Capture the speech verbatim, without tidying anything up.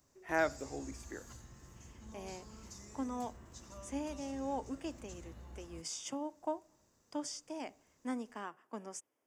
have the Holy Spirit. えー、この聖霊を受けているっていう証拠として何かこの